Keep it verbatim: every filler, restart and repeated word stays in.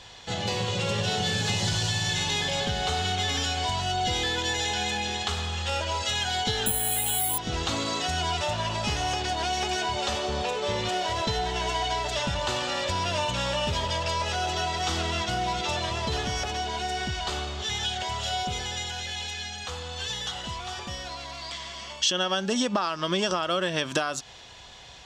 شنونده برنامه قرار هفده از